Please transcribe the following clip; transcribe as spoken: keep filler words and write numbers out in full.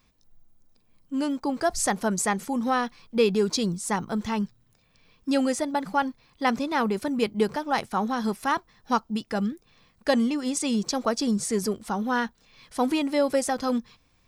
Ngưng cung cấp sản phẩm dàn phun hoa để điều chỉnh giảm âm thanh. Nhiều người dân băn khoăn làm thế nào để phân biệt được các loại pháo hoa hợp pháp hoặc bị cấm, cần lưu ý gì trong quá trình sử dụng pháo hoa. Phóng viên vê o vê Giao thông